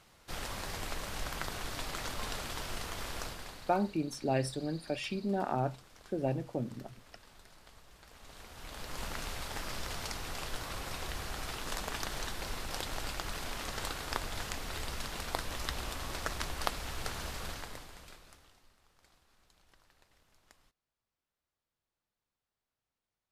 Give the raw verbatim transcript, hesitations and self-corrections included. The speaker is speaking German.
Bankdienstleistungen verschiedener Art für seine Kunden an.